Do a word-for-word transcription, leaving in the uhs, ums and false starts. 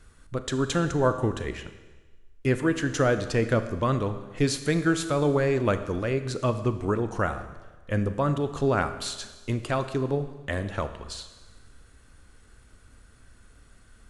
But to return to our quotation. If Richard tried to take up the bundle, his fingers fell away like the legs of the brittle crab, and the bundle collapsed, incalculable and helpless.